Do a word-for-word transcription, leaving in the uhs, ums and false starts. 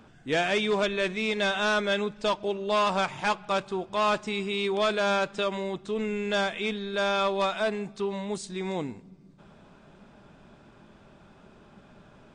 يا أيها الذين آمنوا اتقوا الله حق تقاته ولا تموتن إلا وأنتم مسلمون.